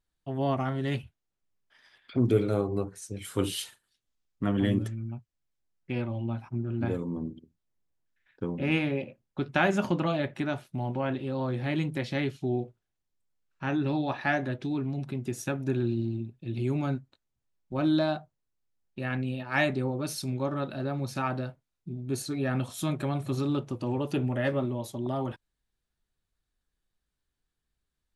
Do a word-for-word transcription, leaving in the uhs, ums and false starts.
اخبار عامل ايه؟ الحمد لله والله زي الفل. نعمل ايه الحمد انت؟ لله. خير والله الحمد لله. دوما دوما. ايه كنت عايز اخد رايك كده في موضوع الاي اي. هل انت شايفه، هل هو حاجه تول ممكن تستبدل الهيومن، ولا يعني عادي هو بس مجرد اداه مساعده؟ بس يعني خصوصا كمان في ظل التطورات المرعبه اللي وصل لها والح-